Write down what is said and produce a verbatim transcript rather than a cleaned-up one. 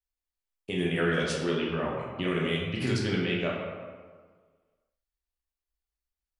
in an area that's really growing. You know what I mean? Because it's going to make up